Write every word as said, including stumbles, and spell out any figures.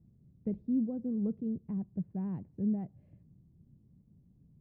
that he wasn't looking at the facts, and that